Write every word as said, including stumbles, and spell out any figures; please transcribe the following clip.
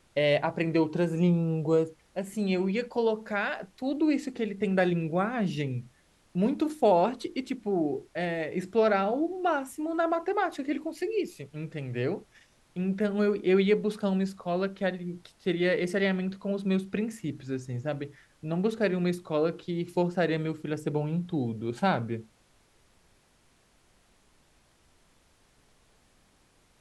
é, aprender outras línguas. Assim, eu ia colocar tudo isso que ele tem da linguagem muito forte e, tipo, é, explorar o máximo na matemática que ele conseguisse, entendeu? Então, eu, eu ia buscar uma escola que, ali- que teria esse alinhamento com os meus princípios, assim, sabe? Não buscaria uma escola que forçaria meu filho a ser bom em tudo, sabe?